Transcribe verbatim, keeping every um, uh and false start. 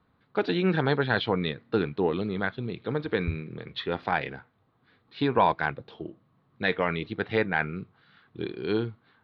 ก็จะยิ่งทำให้ประชาชนเนี่ยตื่นตัวเรื่องนี้มากขึ้นอีกก็มันจะเป็นเหมือนเชื้อไฟนะที่รอการปะทุในกรณีที่ประเทศนั้นหรือ